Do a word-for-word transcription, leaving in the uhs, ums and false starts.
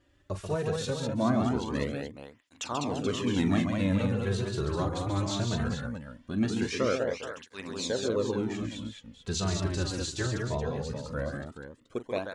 A flight of several miles was made. Tom was wishing they might pay another visit to the Roxmont Seminary, but Mister Sharp, completing several evolutions designed to test the steering quality of the craft, put back